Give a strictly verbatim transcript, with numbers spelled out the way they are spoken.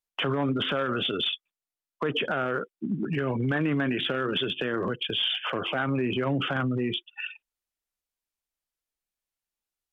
to run the services, which are, you know, many, many services there, which is for families, young families.